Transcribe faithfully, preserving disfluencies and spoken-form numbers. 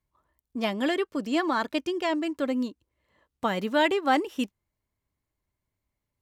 ഞങ്ങൾ ഒരു പുതിയ മാർക്കറ്റിംഗ് കാമ്പെയ്ൻ തുടങ്ങി, പരിപാടി വൻ ഹിറ്റ്